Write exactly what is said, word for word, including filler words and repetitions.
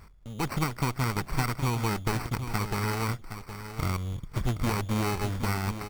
what you might call kind of a catacomb or a basement type area. Um, I think the idea is that